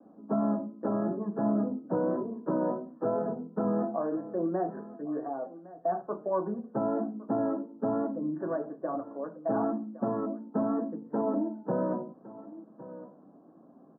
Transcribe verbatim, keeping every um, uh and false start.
are in the same measure. So you have F for four beats, then you can write this down, of course, F to G,